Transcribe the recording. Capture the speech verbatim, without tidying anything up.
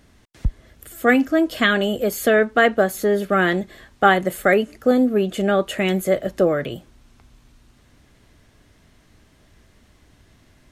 Franklin County is served by buses run by the Franklin Regional Transit Authority.